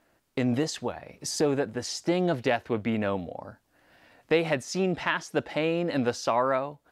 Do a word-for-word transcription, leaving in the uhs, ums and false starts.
in this way, so that the sting of death would be no more. They had seen past the pain and the sorrow,